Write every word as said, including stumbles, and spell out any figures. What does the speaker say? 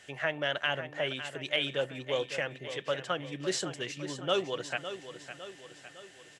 Hangman Adam Page for the A E W World Championship. By the time you listen to this, you will know what has happened.